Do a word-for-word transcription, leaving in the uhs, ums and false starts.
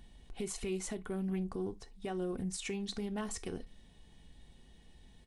His face had grown wrinkled, yellow, and strangely emasculate.